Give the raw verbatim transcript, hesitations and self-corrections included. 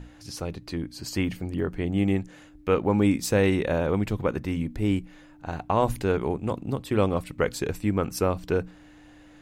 decided to secede from the European Union. But when we say uh, when we talk about the D U P, uh, after or not not too long after Brexit, a few months after,